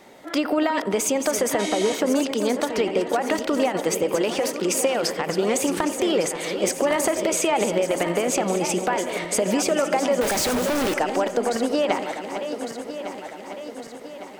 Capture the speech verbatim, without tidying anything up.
Matrícula de ciento sesenta y ocho mil quinientos treinta y cuatro estudiantes de colegios, liceos, jardines infantiles, escuelas especiales de dependencia municipal, Servicio Local de Educación Pública, Puerto Cordillera,